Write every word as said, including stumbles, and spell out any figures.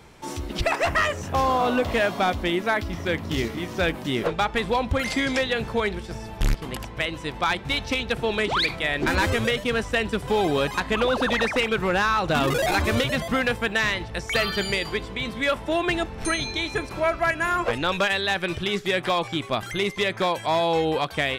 Yes! Oh, look at Mbappe. He's actually so cute. He's so cute. Mbappe's one point two million coins, which is fucking expensive. But I did change the formation again. And I can make him a center forward. I can also do the same with Ronaldo. And I can make this Bruno Fernandes a center mid, which means we are forming a pretty decent squad right now. And number eleven, please be a goalkeeper. Please be a goal. Oh, okay.